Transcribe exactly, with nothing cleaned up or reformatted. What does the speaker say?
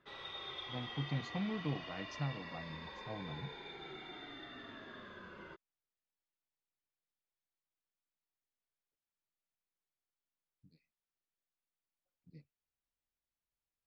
그럼 보통 선물도 날짜로 많이 사오나요? 네, 네.